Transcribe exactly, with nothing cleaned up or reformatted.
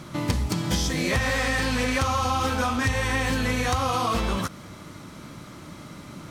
שיהיה לי עוד